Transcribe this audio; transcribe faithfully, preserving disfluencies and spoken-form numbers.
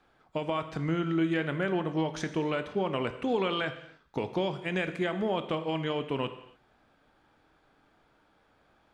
ovat myllyjen melun vuoksi tulleet huonolle tuulelle, koko energiamuoto on joutunut